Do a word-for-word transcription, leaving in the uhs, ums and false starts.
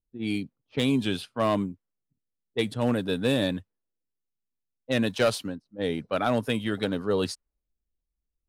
the changes from Daytona to then and adjustments made, but I don't think you're going to really